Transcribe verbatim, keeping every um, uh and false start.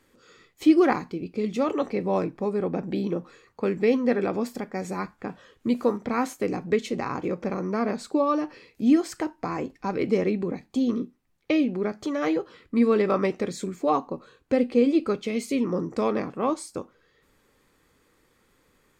Figuratevi che il giorno che voi, povero bambino, col vendere la vostra casacca, mi compraste l'abbecedario per andare a scuola, io scappai a vedere i burattini e il burattinaio mi voleva mettere sul fuoco perché gli cuocessi il montone arrosto.